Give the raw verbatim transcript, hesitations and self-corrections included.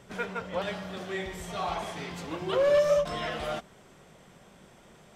Like the wing sausage.